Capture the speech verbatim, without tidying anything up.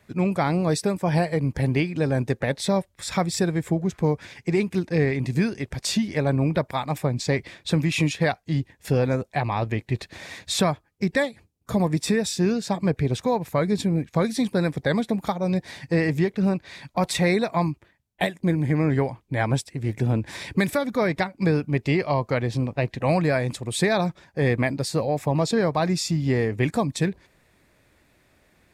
nogle gange, og i stedet for at have en panel eller en debat, så har vi sætter vi fokus på et enkelt øh, individ, et parti eller nogen, der brænder for en sag, som vi synes her i Fædrelandet er meget vigtigt. Så i dag kommer vi til at sidde sammen med Peter Skaarup, folketings- folketingsmedlem for Danmarksdemokraterne øh, i virkeligheden, og tale om alt mellem himmel og jord, nærmest i virkeligheden. Men før vi går i gang med, med det og gør det sådan rigtig ordentligt og introducerer dig, øh, mand, der sidder over for mig, så vil jeg jo bare lige sige øh, velkommen til.